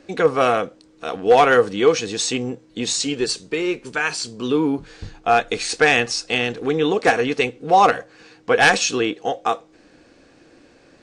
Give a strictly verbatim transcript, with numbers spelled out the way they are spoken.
Think of uh, uh, water of the oceans. You see, you see this big, vast blue uh, expanse, and when you look at it, you think water. But actually, uh,